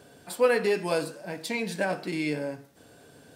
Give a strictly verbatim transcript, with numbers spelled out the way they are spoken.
That's what I did was I changed out the uh,